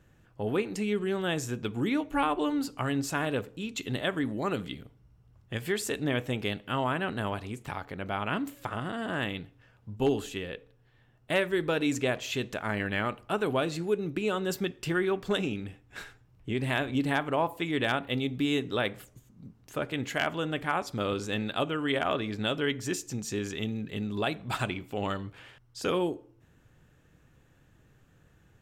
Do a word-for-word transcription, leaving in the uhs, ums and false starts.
Well, wait until you realize that the real problems are inside of each and every one of you. If you're sitting there thinking, oh, I don't know what he's talking about, I'm fine. Bullshit. Everybody's got shit to iron out, otherwise you wouldn't be on this material plane. You'd have you'd have it all figured out, and you'd be like f- fucking traveling the cosmos and other realities and other existences in, in light body form. So